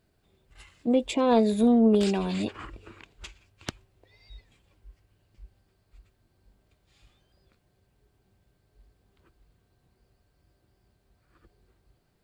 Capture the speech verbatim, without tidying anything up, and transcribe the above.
Let me try and zoom in on it.